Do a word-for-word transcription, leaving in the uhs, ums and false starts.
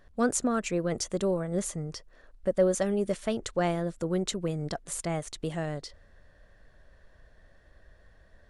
Once Marjorie went to the door and listened, but there was only the faint wail of the winter wind up the stairs to be heard.